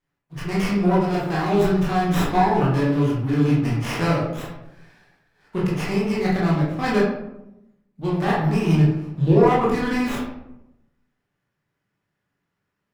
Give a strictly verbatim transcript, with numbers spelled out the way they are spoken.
which makes you more than a thousand times smaller than those really big shows. With the changing economic climate, will that mean more opportunities